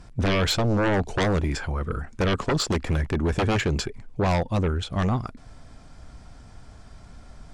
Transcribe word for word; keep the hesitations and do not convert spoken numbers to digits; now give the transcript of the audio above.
There are some moral qualities, however, that are closely connected with efficiency, while others are not.